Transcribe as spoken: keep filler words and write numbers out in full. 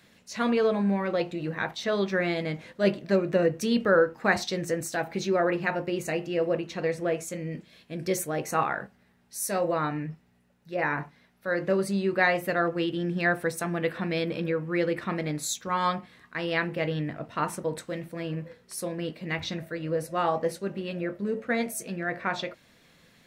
Tell me a little more, like, do you have children? And like the, the deeper questions and stuff, because you already have a base idea what each other's likes and, and dislikes are. So, um, yeah, for those of you guys that are waiting here for someone to come in and you're really coming in strong, I am getting a possible twin flame soulmate connection for you as well. This would be in your blueprints, in your Akashic.